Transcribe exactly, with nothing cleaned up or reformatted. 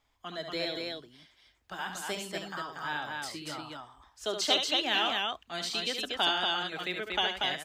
on a daily, but I'm saying them out loud to y'all. So check me out on She Gets a Pod on your favorite podcast